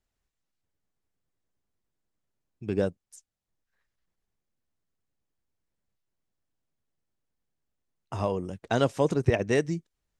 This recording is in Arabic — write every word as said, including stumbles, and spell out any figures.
بجد؟ هقول لك، انا في فتره اعدادي